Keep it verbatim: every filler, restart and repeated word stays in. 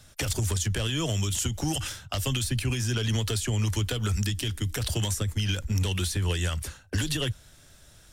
quatre fois supérieur en mode secours afin de sécuriser l'alimentation en eau potable des quelques quatre-vingt-cinq mille nord-de-sévriens. Le direct